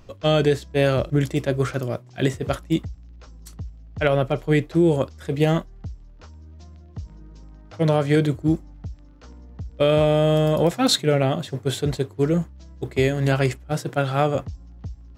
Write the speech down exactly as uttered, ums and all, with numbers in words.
un d'espère multi à gauche à droite. Allez, c'est parti. Alors, on n'a pas le premier tour. Très bien. Prendra vieux du coup. Euh, on va faire ce qu'il a là. Si on peut stun, c'est cool. Ok, on n'y arrive pas, c'est pas grave.